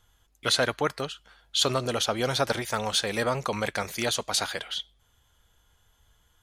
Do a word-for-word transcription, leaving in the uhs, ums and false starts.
Los aeropuertos son donde los aviones aterrizan o se elevan con mercancías o pasajeros.